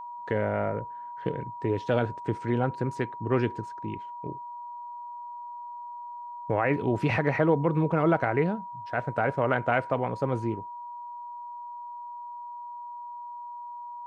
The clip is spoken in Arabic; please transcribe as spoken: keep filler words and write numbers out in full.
آه، خ- تشتغل في فريلانس، تمسك بروجكتس كتير و- وعايز وفي حاجه حلوه برضه ممكن اقول لك عليها، مش عارف انت عارفها ولا لا. انت عارف طبعا اسامه زيرو.